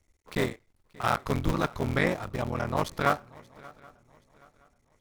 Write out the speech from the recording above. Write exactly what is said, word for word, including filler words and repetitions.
che a condurla con me abbiamo la nostra